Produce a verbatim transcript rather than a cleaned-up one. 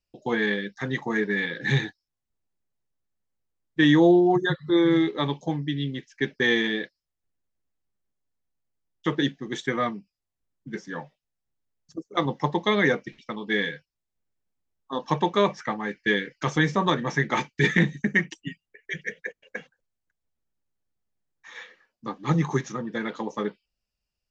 声、谷声で、で、ようやくあのコンビニ見つけて、ちょっと一服してたんですよ。そしたらあのパトカーがやってきたので、あのパトカー捕まえて、ガソリンスタンドありませんかって聞いてな、何こいつだみたいな顔され